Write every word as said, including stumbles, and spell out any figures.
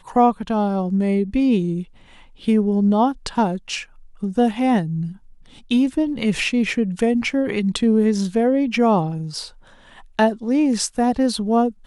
crocodile may be, he will not touch the hen, even if she should venture into his very jaws. At least that is what